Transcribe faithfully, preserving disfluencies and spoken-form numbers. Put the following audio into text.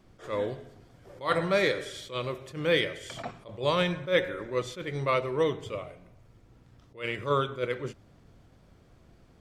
So Bartimaeus, son of Timaeus, a blind beggar, was sitting by the roadside. When he heard that it was